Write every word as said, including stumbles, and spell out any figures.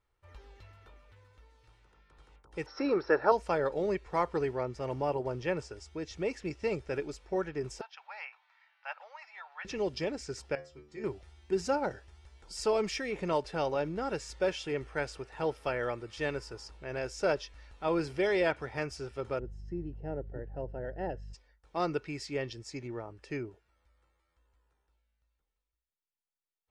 It seems that Hellfire only properly runs on a Model one Genesis, which makes me think that it was ported in such a way that only the original Genesis specs would do. Bizarre. So I'm sure you can all tell I'm not especially impressed with Hellfire on the Genesis, and as such, I was very apprehensive about its C D counterpart Hellfire S on the P C Engine C D ROM too.